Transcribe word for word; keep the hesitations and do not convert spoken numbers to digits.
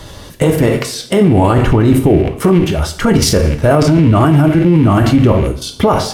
F X M Y twenty-four from just twenty-seven thousand nine hundred ninety dollars plus